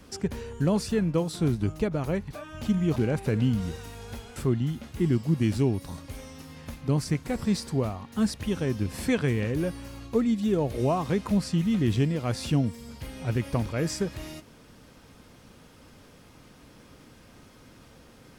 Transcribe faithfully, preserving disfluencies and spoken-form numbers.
l'ancienne danseuse de cabaret qui lui de la famille, folie et le goût des autres. Dans ces quatre histoires inspirées de faits réels, Olivier Orroy réconcilie les générations avec tendresse